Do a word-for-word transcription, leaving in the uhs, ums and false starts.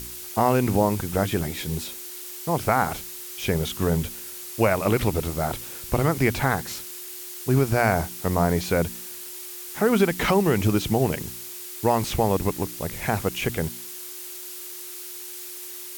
All-in-one congratulations. Not that, Seamus grinned. Well, a little bit of that, but I meant the attacks. We were there, Hermione said. Harry was in a coma until this morning. Ron swallowed what looked like half a chicken.